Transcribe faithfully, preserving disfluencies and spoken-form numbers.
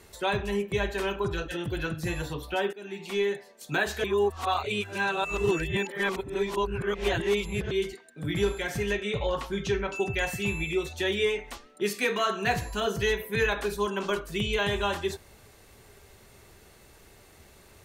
Subscribe नहीं किया channel को चैनल को जल्दी से सब्सक्राइब कर लीजिए, स्मैश करियो। वीडियो कैसी लगी और फ्यूचर में आपको कैसी वीडियोस चाहिए। इसके बाद नेक्स्ट थर्सडे फिर एपिसोड नंबर थ्री आएगा जिस